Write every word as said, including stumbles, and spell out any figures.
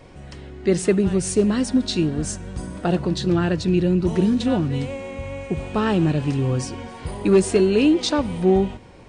Perceba em você mais motivos para continuar admirando o grande homem, o pai maravilhoso e o excelente avô